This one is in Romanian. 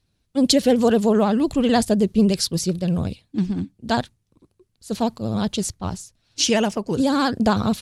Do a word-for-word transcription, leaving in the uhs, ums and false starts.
În ce fel vor evolua lucrurile, asta depinde exclusiv de noi. Uh-huh. Dar să facă acest pas. Și el a făcut. Ea, da, a